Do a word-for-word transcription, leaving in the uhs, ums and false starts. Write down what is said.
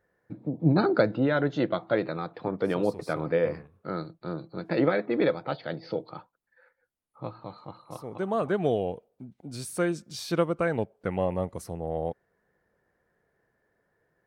なんか ディーアールジー ばっかりだなって本当に思ってたので、うんうんうん。言われてみれば確かにそうか。はははは。そうでまあでも実際調べたいのってまあなんかその